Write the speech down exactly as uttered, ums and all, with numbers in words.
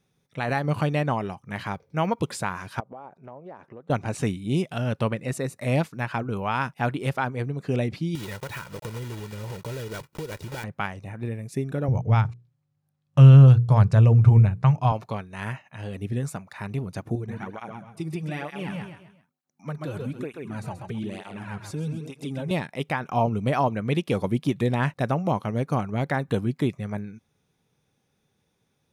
รายได้ไม่ค่อยแน่นอนหรอกนะครับน้องมาปรึกษาครับว่าน้องอยากลดหย่อนภาษีเออตัวเป็น เอส เอส เอฟ นะครับหรือว่า แอล ดี เอฟ อาร์ เอ็ม เอฟ นี่มันคืออะไรพี่เดี๋ยวก็ถามแบบคนไม่รู้เนอะผมก็เลยแบบพูดอธิบายไปนะครับในทั้งสิ้นก็ต้องบอกว่าเออก่อนจะลงทุนอ่ะต้องออมก่อนนะเออนี่เป็นเรื่องสำคัญที่ผมจะพูดนะครับว่าจริงๆแล้วเนี่ยมันเกิดวิกฤตมาสองปีแล้วนะครับซึ่งจริงๆแล้วเนี่ยไอ้การออมหรือไม่ออมเนี่ยไม่ได้เกี่ยวกับวิกฤตด้วยนะแต่ต้องบอกกันไว้ก่อนว่าการเกิดวิกฤตเนี่ยมัน